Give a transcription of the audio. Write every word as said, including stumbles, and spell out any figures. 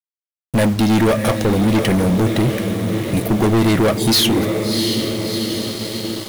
naddirirwa Apollo Milton Obote ne kugobererwa Isuru.